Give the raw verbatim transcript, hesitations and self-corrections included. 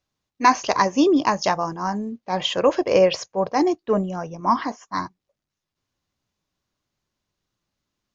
نسل عظیمی از جوانان در شرف به ارث بردن دنیای ما هستند.